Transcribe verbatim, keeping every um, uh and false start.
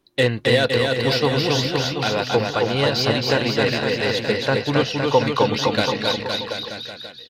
En teatro puso música a la compañía Sarita Rivera de espectáculos cómico-musicales.